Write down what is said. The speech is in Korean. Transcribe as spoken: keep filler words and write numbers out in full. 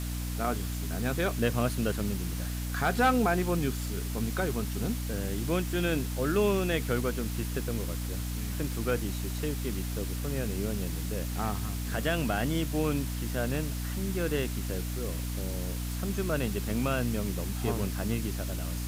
나와주셨습니다. 안녕하세요. 네, 반갑습니다. 전민기입니다. 가장 많이 본 뉴스 뭡니까 이번 주는? 네, 이번 주는 언론의 결과 좀 비슷했던 것 같아요. 음. 큰 두 가지 이슈, 체육계 미스터고 손혜원 의원이었는데 아하. 가장 많이 본 기사는 한겨레 기사였고요. 어, 삼 주 만에 이제 백만 명이 넘게 아. 본 단일 기사가 나왔습니다.